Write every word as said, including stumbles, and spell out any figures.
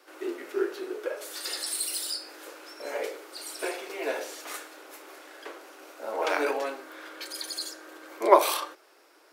Baby birds are the best. Alright, back in your nest. I want a little one. Oh.